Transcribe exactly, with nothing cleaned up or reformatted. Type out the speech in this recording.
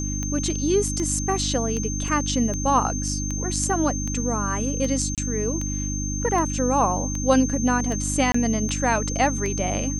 which it used especially to catch in the bogs, were somewhat dry, it is true, but after all, one could not have salmon and trout every day.